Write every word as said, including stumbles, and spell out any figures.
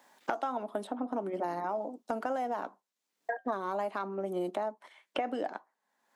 แล้วตองเป็นคนชอบทำขนมอยู่แล้วตองก็เลยแบบจะหาอะไรทำอะไรอย่างเงี้ยแก้แก้เบื่อ